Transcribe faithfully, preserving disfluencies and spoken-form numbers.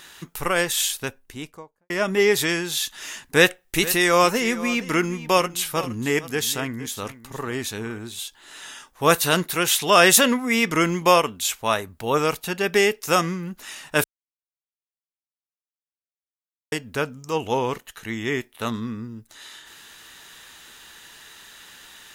Press the peacock amazes, but pity o' the wee brown birds, for naebody sings their praises. What interest lies in wee brown birds? Why bother to debate them? If did the Lord create them?